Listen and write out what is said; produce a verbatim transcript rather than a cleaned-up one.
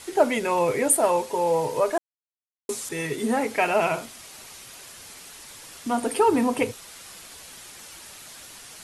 旅の良さをこう分かっていないから、まあ、あと興味も結